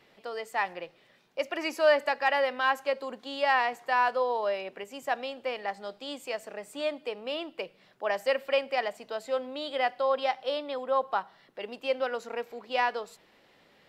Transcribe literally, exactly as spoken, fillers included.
de sangre. Es preciso destacar además que Turquía ha estado eh, precisamente en las noticias recientemente por hacer frente a la situación migratoria en Europa, permitiendo a los refugiados